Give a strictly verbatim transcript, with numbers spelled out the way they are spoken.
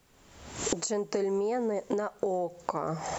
джентльмены на окко